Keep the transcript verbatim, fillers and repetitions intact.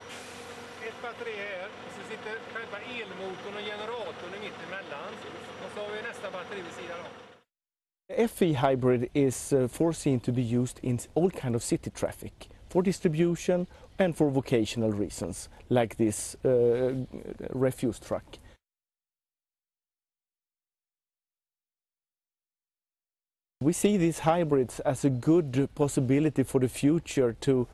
Ett batteri här, och så sitter själva elmotorn och generatorn i mittemellan. Och så har vi nästa batteri vid sidan om. F E hybrid is uh, foreseen to be used in all kind of city traffic, for distribution and for vocational reasons, like this uh, refuse truck. We see these hybrids as a good possibility for the future to